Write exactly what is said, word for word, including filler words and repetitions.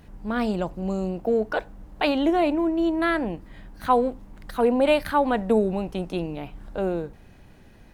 ไม่หรอกมึงกูก็ไปเรื่อยนู่นนี่นั่นเขาเขายังไม่ได้เข้ามาดูมึงจริงๆไงเออ